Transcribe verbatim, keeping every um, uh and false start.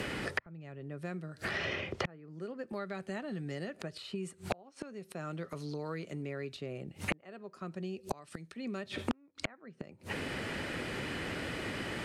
coming out in November. I'll tell you a little bit more about that in a minute, but she's also the founder of Lori and Mary Jane, an edible company offering pretty much everything.